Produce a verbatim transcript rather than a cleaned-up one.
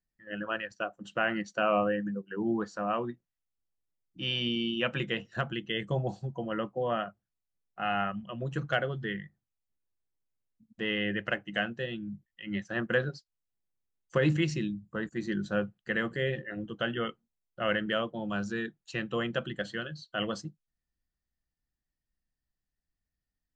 En Alemania estaba Volkswagen, estaba B M W, estaba Audi. Y apliqué, apliqué como, como loco a, a, a muchos cargos de, de, de practicante en, en estas empresas. Fue difícil, fue difícil. O sea, creo que en un total yo habré enviado como más de ciento veinte aplicaciones, algo así.